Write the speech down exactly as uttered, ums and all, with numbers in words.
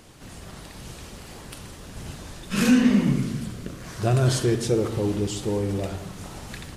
Danas te je crkva udostojila